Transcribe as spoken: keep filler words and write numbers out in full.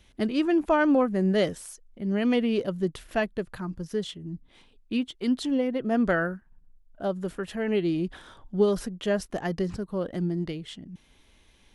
And even far more than this, in remedy of the defective composition, each interrelated member of the fraternity will suggest the identical emendation.